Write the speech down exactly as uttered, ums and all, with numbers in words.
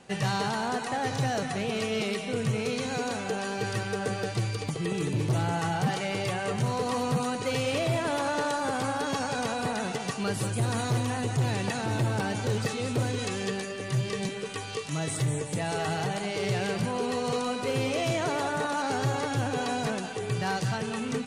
दाता तबे दुनिया दीवारे अमोदया मस्यान कना दुश्मन मस प्यारे अमोदया दाखन